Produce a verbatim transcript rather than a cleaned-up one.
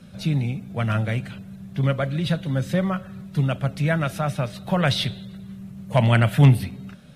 chini wanahangaika. Tumebadilisha, tumesema tunapatiana sasa scholarship kwa mwanafunzi.